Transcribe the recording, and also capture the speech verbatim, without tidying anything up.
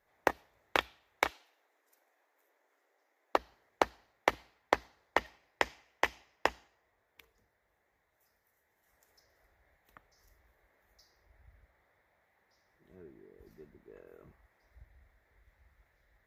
Oh yeah, good to go.